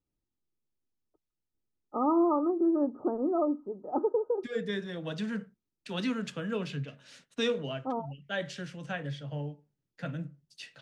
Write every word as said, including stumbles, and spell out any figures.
哦，那就是纯肉食者。对对对，我就是我就是纯肉食者，所以我我哦，在吃蔬菜的时候，可能